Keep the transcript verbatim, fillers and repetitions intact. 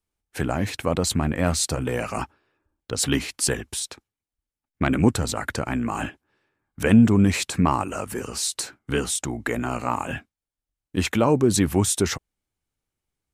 Vielleicht war das mein erster Lehrer, das Licht selbst. Meine Mutter sagte einmal: »Wenn du nicht Maler wirst, wirst du General.« Ich glaube, sie wusste schon,